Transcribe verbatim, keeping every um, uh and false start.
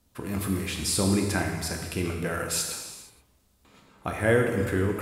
for information so many times I became embarrassed. I hired Imperial